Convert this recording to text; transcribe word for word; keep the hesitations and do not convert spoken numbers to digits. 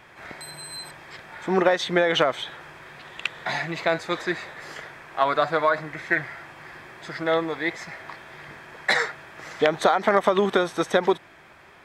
fünfunddreißig Meter geschafft. Nicht ganz vierzig, aber dafür war ich ein bisschen zu schnell unterwegs. Wir haben zu Anfang noch versucht, das, das Tempo